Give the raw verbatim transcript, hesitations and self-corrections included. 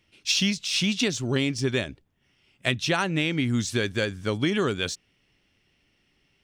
She's, she just reins it in. And John Namey, who's the, the, the leader of this,